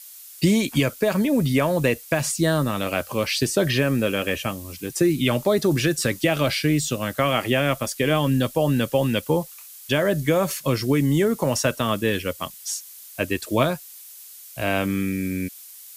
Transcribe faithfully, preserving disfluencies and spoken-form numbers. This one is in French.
Puis, il a permis aux lions d'être patients dans leur approche. C'est ça que j'aime de leur échange. Là. Ils n'ont pas été obligés de se garrocher sur un corps arrière parce que là, on n'a pas, on n'a pas, on n'a pas. Jared Goff a joué mieux qu'on s'attendait, je pense, à Détroit. Euh,